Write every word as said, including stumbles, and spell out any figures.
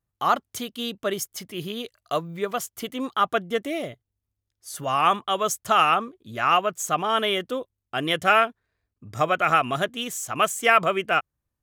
आर्थिकी परिस्थितिः अव्यवस्थितिम् आपद्यते, स्वाम् अवस्थां यावत् समानयतु अन्यथा भवतः महती समस्या भविता।